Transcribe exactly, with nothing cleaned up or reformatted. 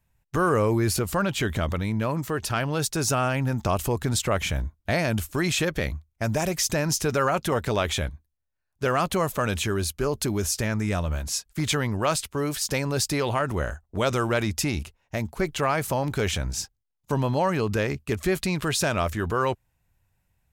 Burrow is a furniture company known for timeless design and thoughtful construction, and free shipping, and that extends to their outdoor collection. Their outdoor furniture is built to withstand the elements, featuring rust-proof stainless steel hardware, weather-ready teak, and quick-dry foam cushions. For Memorial Day, get fifteen percent off your Burrow.